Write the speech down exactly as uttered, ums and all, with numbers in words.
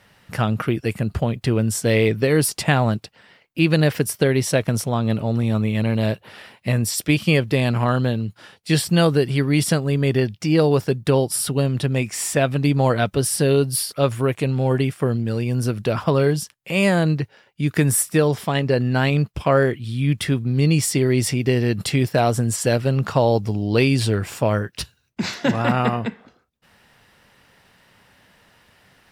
concrete they can point to and say, there's talent, even if it's thirty seconds long and only on the internet. And speaking of Dan Harmon, just know that he recently made a deal with Adult Swim to make seventy more episodes of Rick and Morty for millions of dollars. And you can still find a nine-part YouTube miniseries he did in two thousand seven called Laser Fart. Wow.